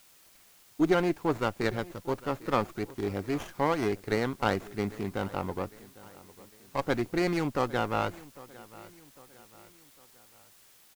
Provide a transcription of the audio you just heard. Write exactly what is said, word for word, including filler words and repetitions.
Ugyanitt hozzáférhetsz a podcast transzkriptjéhez is, ha a jégkrém Ice Cream szinten támogat. Ha pedig prémium taggá válsz,